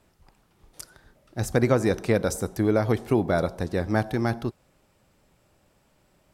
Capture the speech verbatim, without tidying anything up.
Ezt pedig azért kérdezte tőle, hogy próbára tegye, mert ő már tudta.